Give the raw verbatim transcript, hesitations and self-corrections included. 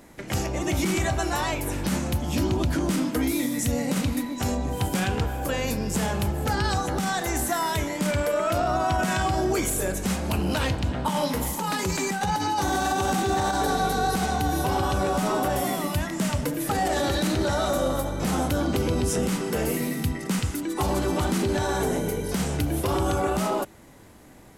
In the heat of the night, you were cool and breezy. You fan the flames and roused my desire. Now we set one night on fire. Far away, and we fell in love by the music played. Only one night, far away.